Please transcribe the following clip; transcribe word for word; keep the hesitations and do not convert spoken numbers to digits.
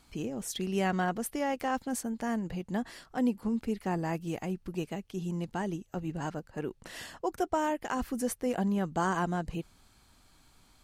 थिए अस्ट्रेलियामा बस्दै आएका आफ्ना सन्तान भेट्न अनि घुमफिरका लागि आइपुगेका केही नेपाली अभिभावकहरू। उक्त पार्क आफू जस्तै अन्य बा आमा भेट